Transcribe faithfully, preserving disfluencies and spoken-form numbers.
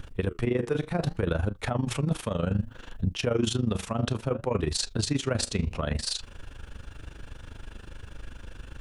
It appeared that a caterpillar had come from the fern and chosen the front of her bodice as his resting place.